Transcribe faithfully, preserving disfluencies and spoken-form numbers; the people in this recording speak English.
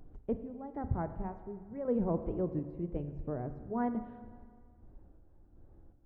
If you like our podcast, we really hope that you'll do two things for us. One,